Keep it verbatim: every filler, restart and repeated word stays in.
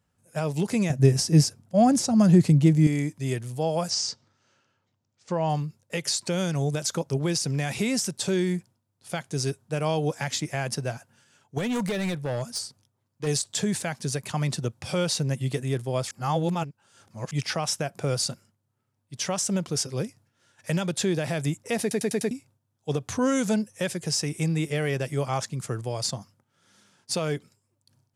of looking at this is find someone who can give you the advice from external that's got the wisdom. Now, here's the two factors that, that I will actually add to that. When you're getting advice, there's two factors that come into the person that you get the advice from. Now, woman, or you trust that person. You trust them implicitly. And number two, they have the efficacy or the proven efficacy in the area that you're asking for advice on. So